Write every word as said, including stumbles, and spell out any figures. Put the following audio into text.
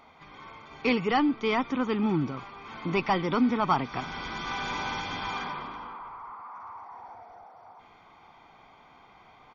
El Gran Teatro del Mundo, de Calderón de la Barca.